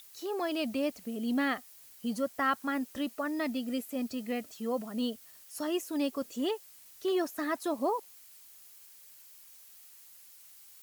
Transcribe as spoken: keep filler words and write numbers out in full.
के मैले डेथ भेल्लीमा हिजो तापमान त्रिपन्न डिग्री सेन्टिग्रेड थियो भनी सही सुनेको थिएँ? के यो साँचो हो?